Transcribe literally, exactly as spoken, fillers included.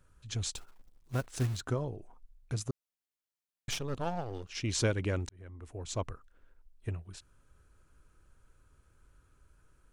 Just let things go, as the shall at all, she said again to him before supper, in a whisper.